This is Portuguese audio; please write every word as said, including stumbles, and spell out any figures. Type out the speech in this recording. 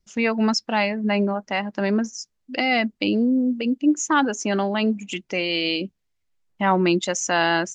Fui em algumas praias da Inglaterra também, mas é bem, bem pensado, assim. Eu não lembro de ter realmente essa